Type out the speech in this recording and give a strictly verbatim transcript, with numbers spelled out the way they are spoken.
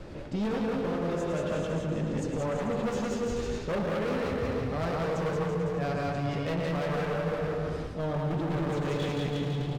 Dear Brothers and Churches in this morning, don't worry, I also have the entire um, video demonstration